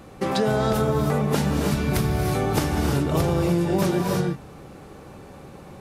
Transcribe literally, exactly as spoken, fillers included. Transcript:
Down, and all you wanna